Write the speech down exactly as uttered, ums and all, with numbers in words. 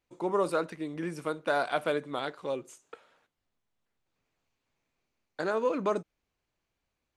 الكبرى وسألتك انجليزي فانت قفلت معاك خالص. انا بقول برضه